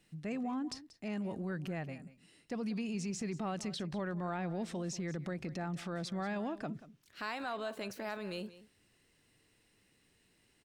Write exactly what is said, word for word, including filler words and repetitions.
they want and what we're getting. W B E Z City Politics reporter Mariah Woelfel is here to break it down for us. Mariah, welcome. Hi, Melba. Thanks for having me.